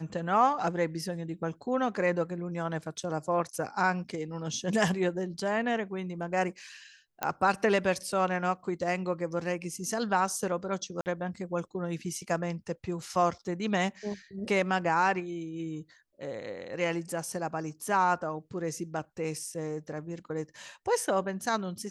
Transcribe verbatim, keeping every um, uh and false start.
No, avrei bisogno di qualcuno, credo che l'unione faccia la forza anche in uno scenario del genere, quindi magari a parte le persone, no, a cui tengo, che vorrei che si salvassero, però ci vorrebbe anche qualcuno di fisicamente più forte di me, uh-huh. che magari eh, realizzasse la palizzata oppure si battesse, tra virgolette. Poi stavo pensando un